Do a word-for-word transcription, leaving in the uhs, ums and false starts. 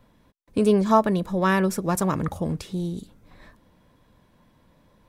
จริงๆชอบอันนี้เพราะว่ารู้สึกว่าจังหวะมันคงที่